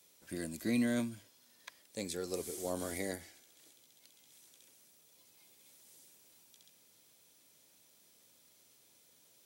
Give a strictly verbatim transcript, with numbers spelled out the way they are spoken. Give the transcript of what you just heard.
Up here in the green room, things are a little bit warmer here.